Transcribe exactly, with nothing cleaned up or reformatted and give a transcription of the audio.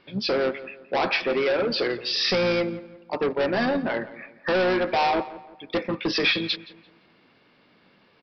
or watched videos or seen other women or heard about the different positions.